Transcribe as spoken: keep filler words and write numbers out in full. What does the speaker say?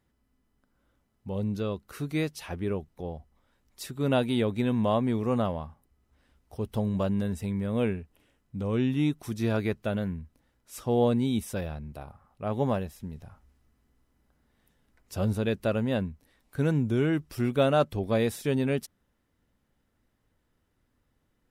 먼저 크게 자비롭고 측은하게 여기는 마음이 우러나와 고통받는 생명을 널리 구제하겠다는 서원이 있어야 한다 라고 말했습니다. 전설에 따르면 그는 늘 불가나 도가의 수련인을